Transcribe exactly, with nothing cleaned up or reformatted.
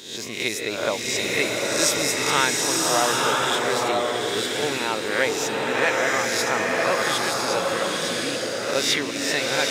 just in case they felt the same thing. This was the time, twenty-four hours ago, Chris Christie was pulling out of the race. And we met right around this time. Oh, Chris Christie's up there on the T V. Let's hear what he's saying.